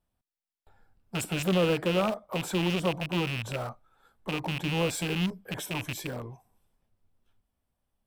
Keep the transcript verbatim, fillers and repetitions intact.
Després d'una dècada, el seu ús es va popularitzar, però continua sent extraoficial.